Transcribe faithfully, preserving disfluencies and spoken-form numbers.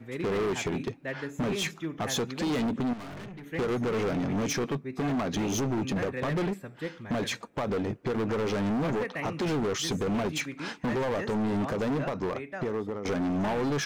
В первую очередь. Мальчик, а все-таки я не понимаю. Первый горожанин. Ну что тут понимать? Зубы у тебя падали? Мальчик, падали. Первый горожанин. Ну вот, а ты живешь себе, мальчик. Ну голова-то у меня никогда не падала. Первый горожанин. Мало ли